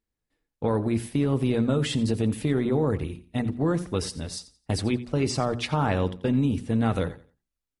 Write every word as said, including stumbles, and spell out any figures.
Or we feel the emotions of inferiority and worthlessness as we place our child beneath another.